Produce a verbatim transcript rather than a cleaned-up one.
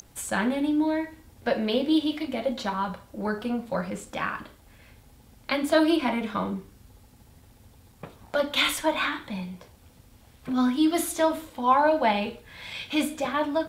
son anymore, but maybe he could get a job working for his dad. And so he headed home. But guess what happened? Well, he was still far away. His dad looked